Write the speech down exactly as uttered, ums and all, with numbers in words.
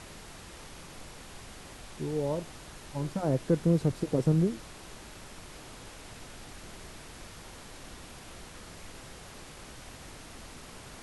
तो और कौन सा एक्टर तुम्हें सबसे पसंद है?